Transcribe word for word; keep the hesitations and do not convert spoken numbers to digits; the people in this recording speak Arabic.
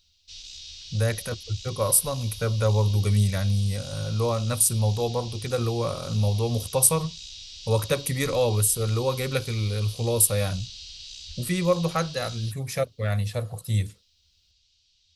ده كتاب في الفقه اصلا. الكتاب ده برضو جميل يعني، آه، اللي هو نفس الموضوع برضو كده، اللي هو الموضوع مختصر. هو كتاب كبير اه، بس اللي هو جايب لك ال- الخلاصة يعني. وفي برضو حد على اليوتيوب شاركه، يعني شاركه كتير.